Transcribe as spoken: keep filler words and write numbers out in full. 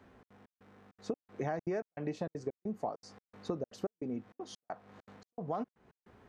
So here condition is getting false. So that's why we need to swap. So once